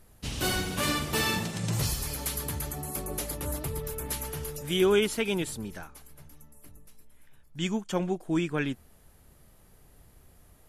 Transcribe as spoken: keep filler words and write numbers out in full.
브이오에이 세계뉴스입니다. 미국 정부 고위 관리